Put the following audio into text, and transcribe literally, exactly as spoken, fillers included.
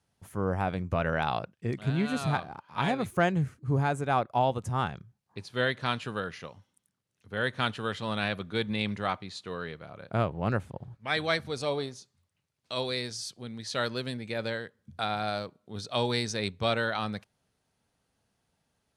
for having butter out. It, can uh, you just? Ha- I have a friend who has it out all the time. It's very controversial. Very controversial, and I have a good name-droppy story about it. Oh, wonderful. My wife was always, always, when we started living together, uh, was always a butter on the